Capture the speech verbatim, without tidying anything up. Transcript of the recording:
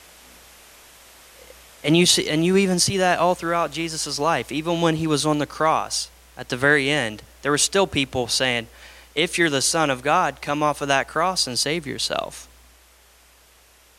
And you see, and you even see that all throughout Jesus' life. Even when he was on the cross at the very end, there were still people saying, if you're the Son of God, come off of that cross and save yourself.